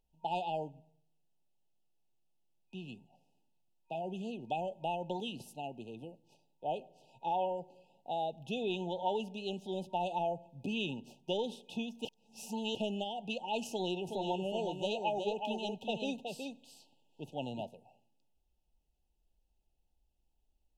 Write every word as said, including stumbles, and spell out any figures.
by our being, by our behavior, by our, by our beliefs, not our behavior, right? Our uh, doing will always be influenced by our being. Those two things cannot be isolated from one another. They are working in cahoots with one another.